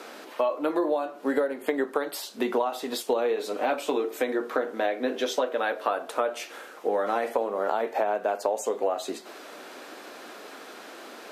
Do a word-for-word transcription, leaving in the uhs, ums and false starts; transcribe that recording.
Uh, number one, regarding fingerprints, the Glossy Display is an absolute fingerprint magnet, just like an iPod Touch or an iPhone or an iPad. That's also Glossy.